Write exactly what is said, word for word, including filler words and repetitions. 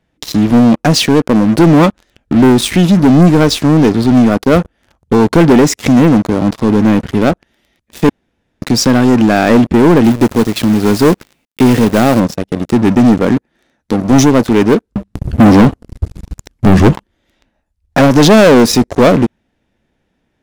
qui vont assurer pendant deux mois le suivi de migration des oiseaux migrateurs au col de l'Escrinet, donc euh, entre Aubenas et Privas, fait que salariés de la L P O, la Ligue de protection des oiseaux, et Radar en sa qualité de bénévole. Donc bonjour à tous les deux. Bonjour. Bonjour. Alors déjà, euh, c'est quoi le